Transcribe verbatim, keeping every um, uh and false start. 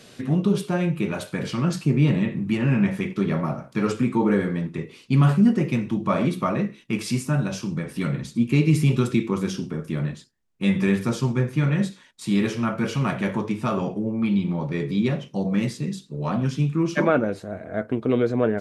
El punto está en que las personas que vienen, vienen en efecto llamada. Te lo explico brevemente. Imagínate que en tu país, ¿vale? Existan las subvenciones y que hay distintos tipos de subvenciones. Entre estas subvenciones, si eres una persona que ha cotizado un mínimo de días o meses o años incluso, Semanas, a- aquí en Colombia semana.